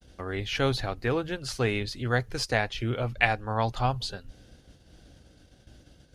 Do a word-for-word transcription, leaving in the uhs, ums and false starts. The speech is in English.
gallery shows how diligent slaves erect the statue of Admiral Thompson.